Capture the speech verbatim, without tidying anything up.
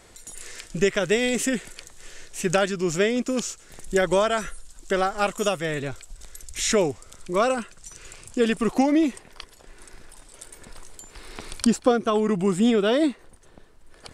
Decadence, Cidade dos Ventos e agora pela Arco da Velha. Show! Agora ir ali pro cume, que espanta o urubuzinho daí.